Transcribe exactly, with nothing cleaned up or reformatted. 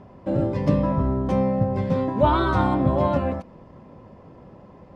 One more